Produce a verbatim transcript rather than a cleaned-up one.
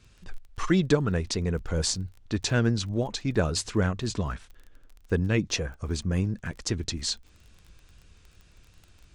Predominating in a person determines what he does throughout his life, the nature of his main activities.